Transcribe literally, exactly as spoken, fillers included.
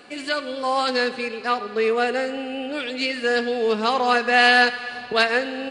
نعجز الله في الأرض ولن نعجزه هربا وأن